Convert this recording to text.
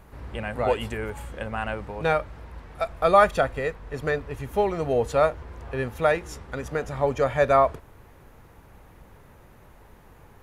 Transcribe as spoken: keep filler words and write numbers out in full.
you know, right. what you do if in a man overboard. Now, a, a life jacket is meant, if you fall in the water, it inflates and it's meant to hold your head up